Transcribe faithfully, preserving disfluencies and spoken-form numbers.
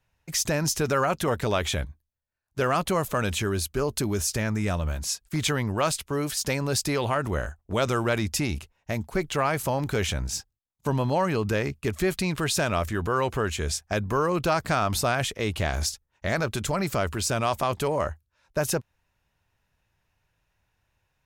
extends to their outdoor collection. Their outdoor furniture is built to withstand the elements, featuring rust-proof stainless steel hardware, weather-ready teak, and quick-dry foam cushions. For Memorial Day, get fifteen percent off your Burrow purchase at burrow.com slash ACAST and up to twenty-five percent off outdoor. That's a